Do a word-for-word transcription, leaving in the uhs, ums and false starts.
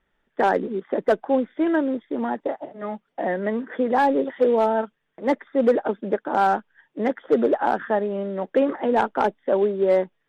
بالتالي ستكون سمة من سماته أنه من خلال الحوار نكسب الأصدقاء، نكسب الآخرين، نقيم علاقات سوية،